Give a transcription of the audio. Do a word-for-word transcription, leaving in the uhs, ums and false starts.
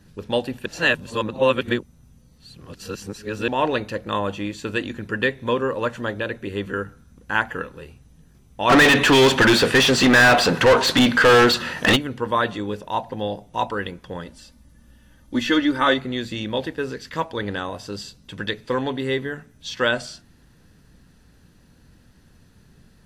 with multi-fit modeling technology so that you can predict motor electromagnetic behavior accurately. Automated tools produce efficiency maps and torque speed curves and even provide you with optimal operating points. We showed you how you can use the multiphysics coupling analysis to predict thermal behavior, stress,